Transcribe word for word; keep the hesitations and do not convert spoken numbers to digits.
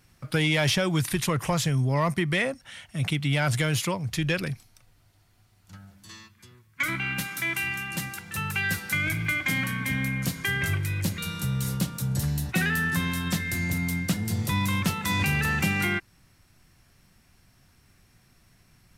The uh, show with Fitzroy Crossing and Warumpi Band, and keep the yarns going strong. Too Deadly.